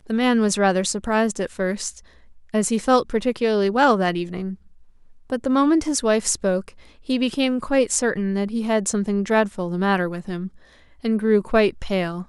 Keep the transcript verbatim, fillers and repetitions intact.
The man was rather surprised at first, as he felt particularly well that evening. But the moment his wife spoke, he became quite certain that he had something dreadful the matter with him, and grew quite pale.